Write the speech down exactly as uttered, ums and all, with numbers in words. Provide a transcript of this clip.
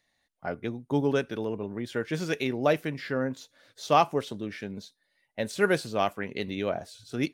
I Googled it, did a little bit of research. This is a life insurance software solutions and services offering in the U S. So the,